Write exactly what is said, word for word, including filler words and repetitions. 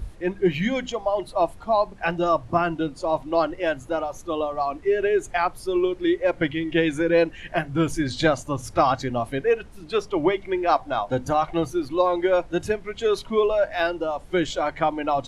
in huge amounts of cob and the abundance of non-eds that are still around. It is absolutely epic in K Z N, and this is just the starting of it. It's just awakening up now. The darkness is longer, the temperature is cooler, and the fish are coming out